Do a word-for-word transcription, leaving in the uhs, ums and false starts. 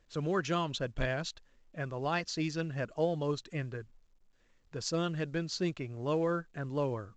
Some more jams had passed, and the light season had almost ended. The sun had been sinking lower and lower.